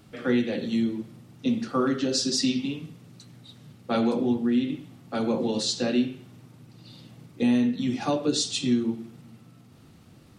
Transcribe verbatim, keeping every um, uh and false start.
I pray that you encourage us this evening by what we'll read, by what we'll study, and you help us to